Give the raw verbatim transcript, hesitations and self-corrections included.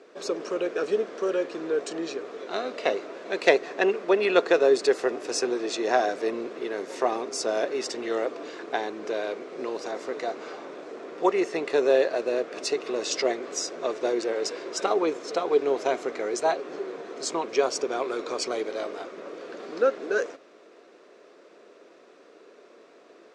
Some product, a unique product in uh, Tunisia. Okay, okay. And when you look at those different facilities you have in, you know, France, uh, Eastern Europe, and um, North Africa, what do you think are the are the particular strengths of those areas? Start with start with North Africa. Is that it's not just about low cost labour down there? Not. not